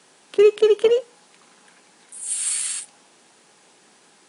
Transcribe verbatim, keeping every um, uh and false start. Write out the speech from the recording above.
キリキリキリ。